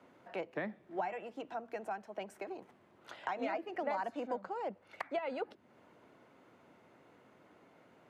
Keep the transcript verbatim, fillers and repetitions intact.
Okay. Why don't you keep pumpkins on till Thanksgiving? I mean, yeah, I think a lot of people true. could. Yeah, you